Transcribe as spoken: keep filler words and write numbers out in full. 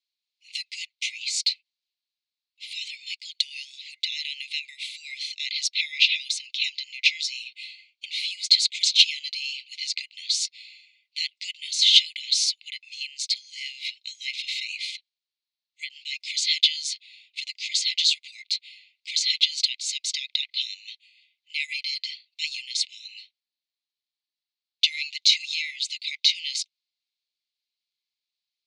of a good priest, Father Michael Doyle, who died on November fourth at his parish house in Camden, New Jersey, infused his Christianity with his goodness. That goodness showed us what it means to live a life of faith. Written by Chris Hedges for the Chris Hedges Report, chris hedges dot substack dot com. Narrated by Eunice Wong. During the two years the cartoonist